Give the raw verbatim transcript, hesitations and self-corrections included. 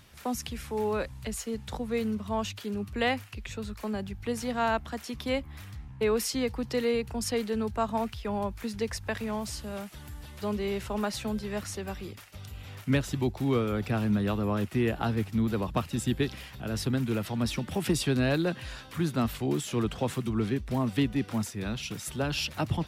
Je pense qu'il faut essayer de trouver une branche qui nous plaît, quelque chose qu'on a du plaisir à pratiquer et aussi écouter les conseils de nos parents qui ont plus d'expérience dans des formations diverses et variées. Merci beaucoup euh, Karen Maillard d'avoir été avec nous, d'avoir participé à la semaine de la formation professionnelle. Plus d'infos sur le w w w point v d point c h slash apprentissage.